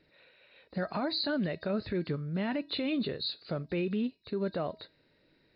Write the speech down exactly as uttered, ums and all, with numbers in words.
There are some that go through dramatic changes from baby to adult.